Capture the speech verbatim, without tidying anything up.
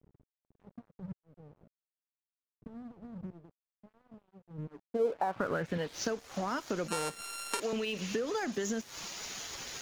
So effortless and it's so profitable. When we build our business